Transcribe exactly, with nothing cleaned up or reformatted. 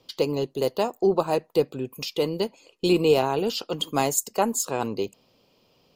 Stängelblätter oberhalb der Blütenstände linealisch und meist ganzrandig.